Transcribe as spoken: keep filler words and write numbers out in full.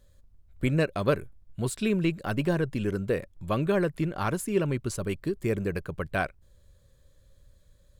பின்னர் அவர் முஸ்லீம் லீக் அதிகாரத்தில் இருந்த வங்காளத்தின் அரசியலமைப்பு சபைக்கு தேர்ந்தெடுக்கப்பட்டார்.